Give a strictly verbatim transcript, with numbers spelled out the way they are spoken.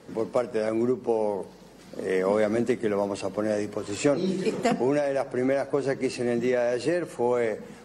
Por parte de un grupo, eh, obviamente que lo vamos a poner a disposición. Una de las primeras cosas que hice en el día de ayer fue